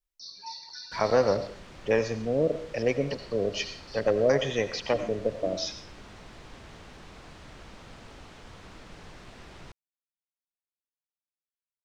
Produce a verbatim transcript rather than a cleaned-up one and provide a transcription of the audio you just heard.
However, there is a more elegant approach that avoids the extra filter pass.